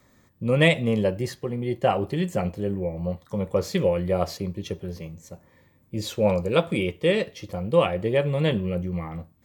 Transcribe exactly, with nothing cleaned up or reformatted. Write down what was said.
Non è nella disponibilità utilizzante dell'uomo, come qualsivoglia semplice presenza. Il suono della quiete, citando Heidegger, non è nulla di umano.